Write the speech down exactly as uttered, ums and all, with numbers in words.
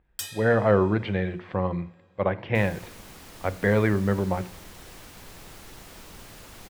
where I originated from, but I can't. I barely remember my